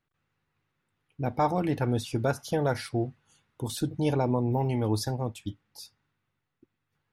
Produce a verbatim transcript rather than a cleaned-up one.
La parole est à Monsieur Bastien Lachaud, pour soutenir l'amendement numéro cinquante-huit.